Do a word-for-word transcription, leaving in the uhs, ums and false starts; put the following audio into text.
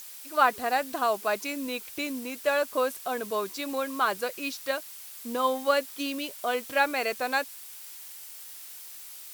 वाठारांत धांवपाची निखटी नितळ खोस अणभवची म्हूण म्हाजो इश्ट णव्वद किमी अल्ट्रा मॅरेथॉनांत